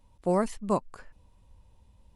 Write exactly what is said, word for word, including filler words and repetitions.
Fourth Book.